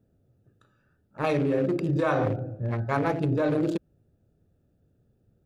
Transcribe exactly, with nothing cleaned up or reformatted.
air, yaitu ginjal ya, karena ginjal itu